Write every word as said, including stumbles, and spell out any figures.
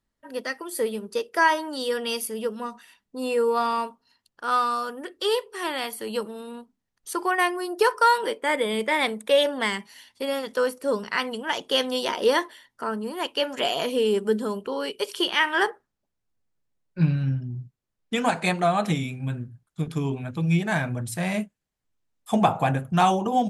người ta cũng sử dụng trái cây nhiều nè, sử dụng ờ, nhiều ờ, ờ, nước ép hay là sử dụng sô cô la nguyên chất á, người ta để người ta làm kem mà, cho nên là tôi thường ăn những loại kem như vậy á. Còn những loại kem rẻ thì bình thường tôi ít khi ăn lắm. Ừm, những loại kem đó thì mình thường thường là tôi nghĩ là mình sẽ không bảo quản được lâu đúng không